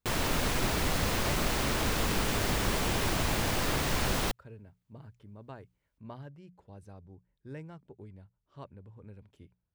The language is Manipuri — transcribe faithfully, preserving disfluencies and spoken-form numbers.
ꯈꯔꯅ ꯃꯍꯥꯛꯀꯤ ꯃꯕꯥꯏ ꯃꯍꯗꯤ ꯈ꯭ꯋꯥꯖꯥꯕꯨ ꯂꯩꯉꯥꯛꯄ ꯑꯣꯏꯅ ꯍꯥꯞꯅꯕ ꯍꯣꯠꯅꯔꯝꯈꯤ꯫